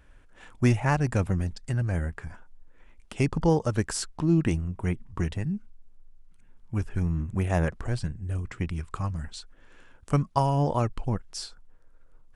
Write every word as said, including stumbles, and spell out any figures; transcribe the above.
We had a government in America capable of excluding Great Britain, with whom we have at present no treaty of commerce, from all our ports,